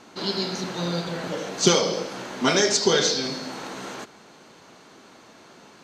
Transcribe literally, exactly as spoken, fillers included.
So, my next question